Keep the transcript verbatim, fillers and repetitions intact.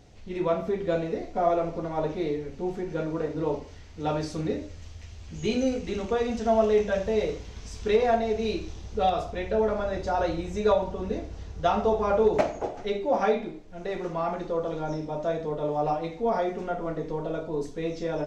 ఇది one feet gun, ఇది కావాలనుకున్న వాళ్ళకి టూ ఫీట్ గన్ కూడా ఇందులో లభిస్తుంది. దీన్ని దీన్ని ఉపయోగించడం వల్ల ఏంటంటే స్ప్రే అనేది స్ప్రెడ్ అవ్వడం అనేది చాలా ఈజీగా ఉంటుంది. దాంతోపాటు ఎక్కువ హైట్ అంటే ఇప్పుడు మామిడి తోటలు కానీ బత్తాయి తోటలు అలా ఎక్కువ హైట్ ఉన్నటువంటి తోటలకు స్ప్రే చేయాలి